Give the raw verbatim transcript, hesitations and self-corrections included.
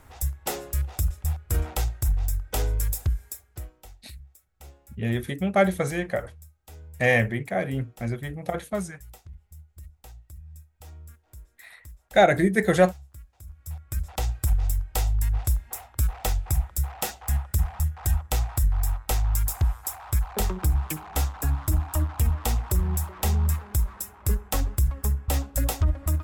E aí eu fiquei com vontade de fazer, cara. É, bem carinho, mas eu fiquei com vontade de fazer. Cara, acredita que eu já.